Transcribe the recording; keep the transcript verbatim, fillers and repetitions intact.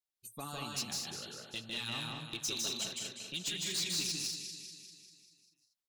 Fine, Sakura. And now, it's electric. Introducing